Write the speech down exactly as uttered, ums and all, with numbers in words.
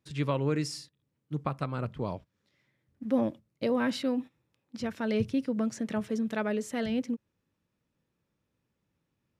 de valores no patamar atual? Bom, eu acho, já falei aqui que o Banco Central fez um trabalho excelente.